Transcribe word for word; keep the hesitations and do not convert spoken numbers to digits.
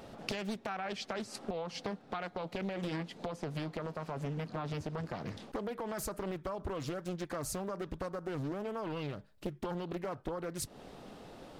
que evitará estar exposta para qualquer meliante que possa ver o que ela está fazendo dentro da agência bancária. Também começa a tramitar o projeto de indicação da deputada Derlânia Noronha, que torna obrigatória a disputa